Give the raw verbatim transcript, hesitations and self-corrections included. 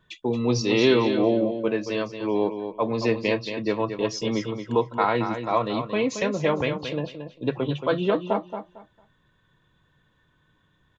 tipo um museu ou, por exemplo, alguns eventos que devam ter assim mesmo locais e tal, né? E conhecendo realmente, né? E depois a gente pode jantar.